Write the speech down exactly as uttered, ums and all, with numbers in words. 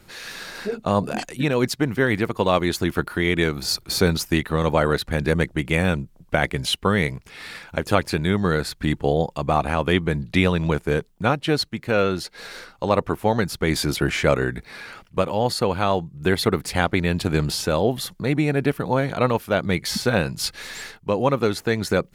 Um, you know, it's been very difficult, obviously, for creatives since the coronavirus pandemic began back in spring. I've talked to numerous people about how they've been dealing with it, not just because a lot of performance spaces are shuttered, but also how they're sort of tapping into themselves, maybe in a different way. I don't know if that makes sense. But one of those things that